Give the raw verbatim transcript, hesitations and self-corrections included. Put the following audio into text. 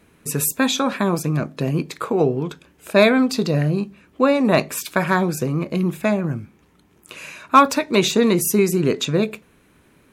It's a special housing update called Fareham Today, Where Next for Housing in Fareham. Our technician is Susie Litchvick.